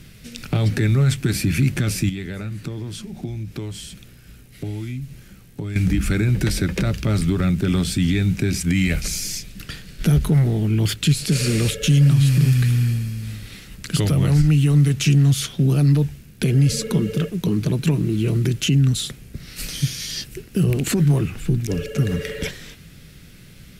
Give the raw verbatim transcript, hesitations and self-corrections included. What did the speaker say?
Aunque no especifica si llegarán todos juntos hoy o en diferentes etapas durante los siguientes días. Está como los chistes de los chinos, ¿no? Que estaba un millón de chinos jugando tenis contra, contra otro millón de chinos. Uh, fútbol, fútbol, perdón.